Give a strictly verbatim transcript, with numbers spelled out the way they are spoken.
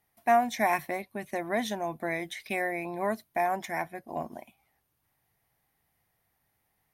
Southbound traffic with the original bridge carrying northbound traffic only.